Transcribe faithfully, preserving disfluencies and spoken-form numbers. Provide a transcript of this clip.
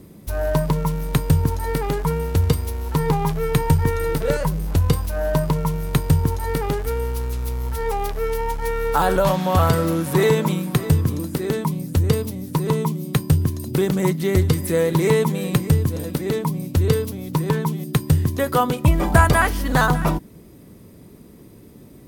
Àlọ́mọ àròzé mi, gbé méjèèjì tẹ̀lé mi, they call me international.